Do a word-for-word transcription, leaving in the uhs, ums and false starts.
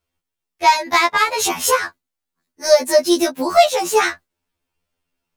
干巴巴的傻笑，恶作剧就不会生效。